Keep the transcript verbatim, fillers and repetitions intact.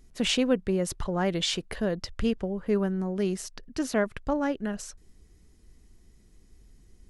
so she would be as polite as she could to people who in the least deserved politeness.